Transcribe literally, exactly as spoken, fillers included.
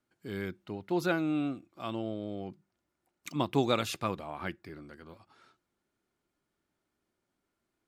えー、と当然あの、まあ、唐辛子パウダーは入っているんだけど、